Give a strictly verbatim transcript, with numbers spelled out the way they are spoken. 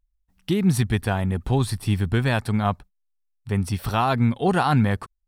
Geben Sie bitte eine positive Bewertung ab. Wenn Sie Fragen oder Anmerkungen